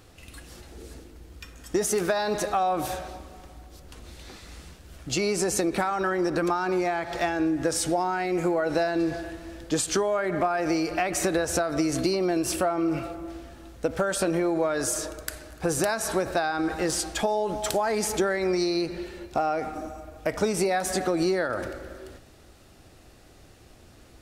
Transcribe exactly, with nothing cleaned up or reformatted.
This event of Jesus encountering the demoniac and the swine who are then destroyed by the exodus of these demons from the person who was possessed with them is told twice during the uh, ecclesiastical year.